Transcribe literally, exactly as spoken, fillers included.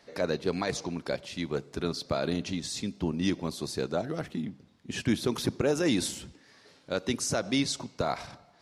cada dia mais comunicativa, transparente, em sintonia com a sociedade. Eu acho que a instituição que se preza é isso. Ela tem que saber escutar.